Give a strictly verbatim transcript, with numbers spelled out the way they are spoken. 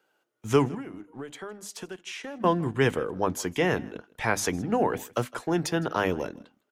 The route returns to the Chemung River once again, passing north of Clinton Island.